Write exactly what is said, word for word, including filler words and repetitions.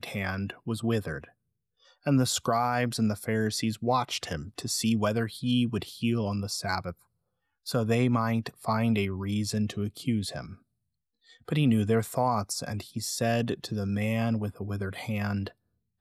hand was withered, and the scribes and the Pharisees watched him to see whether he would heal on the Sabbath, so they might find a reason to accuse him. But he knew their thoughts, and he said to the man with the withered hand,